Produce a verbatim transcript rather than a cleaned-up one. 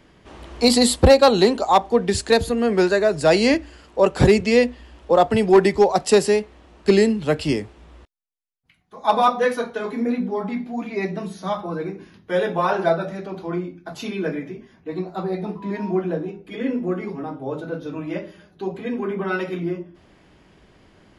इस स्प्रे का लिंक आपको डिस्क्रिप्शन में मिल जाएगा, जाइए और ख़रीदिए और अपनी बॉडी को अच्छे से क्लीन रखिए। तो अब आप देख सकते हो कि मेरी बॉडी पूरी एकदम साफ हो जाएगी। पहले बाल ज्यादा थे तो थोड़ी अच्छी नहीं लग रही थी, लेकिन अब एकदम क्लीन बॉडी लगी। क्लीन बॉडी होना बहुत ज्यादा जरूरी है। तो क्लीन बॉडी बनाने के लिए